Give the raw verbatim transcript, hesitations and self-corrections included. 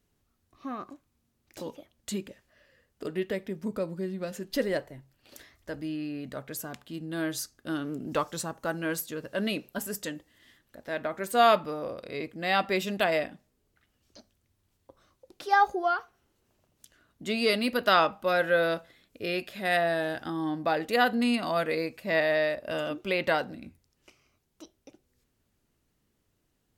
हाँ तो ठीक है। तो डिटेक्टिव भूखा भूखे जी वहाँ से चले जाते हैं। तभी डॉक्टर साहब की नर्स डॉक्टर साहब का नर्स जो था नहीं असिस्टेंट कहता है, डॉक्टर साहब एक नया पेशेंट आया है। क्या हुआ जी? ये नहीं पता, पर एक है बाल्टी आदमी और एक है प्लेट आदमी।